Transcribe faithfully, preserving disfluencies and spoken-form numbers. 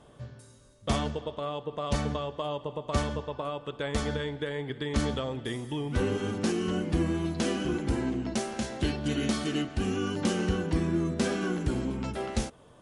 Bow ba ba bow ba bow ba bow bow ba ba bow ba ba bow ba dang a dang dang a ding a dong ding blue moon blue moon blue moon do do do do blue moon.